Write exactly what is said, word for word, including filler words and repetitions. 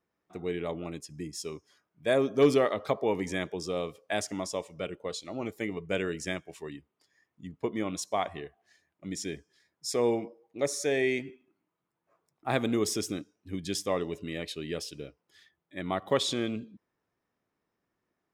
the way that I want it to be. So that, those are a couple of examples of asking myself a better question. I want to think of a better example for you. You put me on the spot here. Let me see. So let's say I have a new assistant who just started with me actually yesterday. And my question